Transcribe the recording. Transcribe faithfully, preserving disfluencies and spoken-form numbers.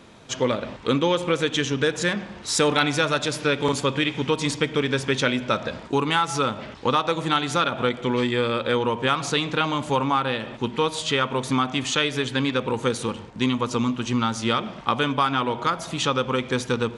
școlare. În douăsprezece județe se organizează aceste consfătuiri cu toți inspectorii de specialitate. Urmează, odată cu finalizarea proiectului european, să intrăm în formare cu toți cei aproximativ șaizeci de mii de profesori din învățământul gimnazial. Avem bani alocați, fișa de proiect este de